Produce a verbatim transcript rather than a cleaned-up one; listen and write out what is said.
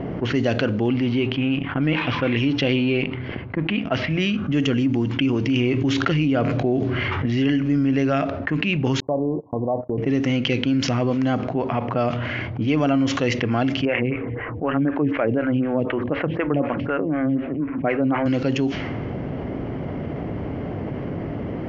उसे जाकर बोल दीजिए कि हमें असल ही चाहिए, क्योंकि असली जो जड़ी बूटी होती है उसका ही आपको रिजल्ट भी मिलेगा। क्योंकि बहुत सारे हज़रात कहते रहते हैं कि हकीम साहब हमने आपको आपका ये वाला नुस्खा इस्तेमाल किया है और हमें कोई फ़ायदा नहीं हुआ। तो उसका सबसे बड़ा फ़ायदा ना होने का जो